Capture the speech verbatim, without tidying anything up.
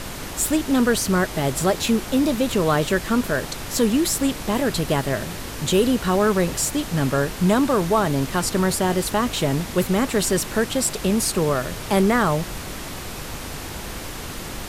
Sleep Number smart beds let you individualize your comfort so you sleep better together. J D Power ranks Sleep Number number one in customer satisfaction with mattresses purchased in-store. And now,